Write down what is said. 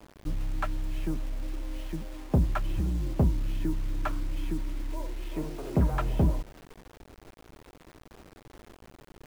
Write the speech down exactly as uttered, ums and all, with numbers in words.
shoot, shoot, shoot, shoot, shoot, shoot, shoot.